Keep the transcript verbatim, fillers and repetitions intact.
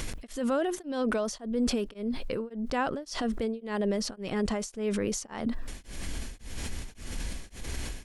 If the vote of the mill girls had been taken, it would doubtless have been unanimous on the anti-slavery side.